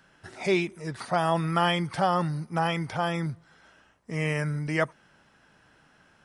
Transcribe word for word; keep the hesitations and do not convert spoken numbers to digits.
Hate is found nine times, nine times in the